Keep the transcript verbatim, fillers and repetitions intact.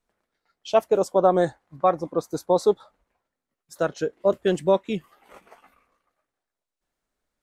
Szafkę rozkładamy w bardzo prosty sposób. Wystarczy odpiąć boki